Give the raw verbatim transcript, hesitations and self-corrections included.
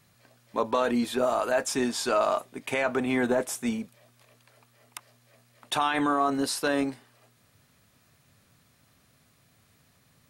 my buddy's, uh, that's his, uh, the cabin here, that's the timer on this thing.